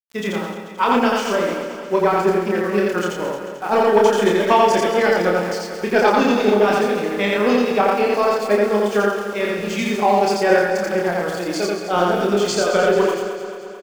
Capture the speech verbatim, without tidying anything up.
Kid you not. I would not trade what God's doing here in the Christian world. I don't know what church it is. They call me second here, I say no thanks. Because I really believe what God's doing here. And I really think God can cause us, faith in the church, and He's using all of us together to make that our city. So, uh, nothing to lose yourself, but I just want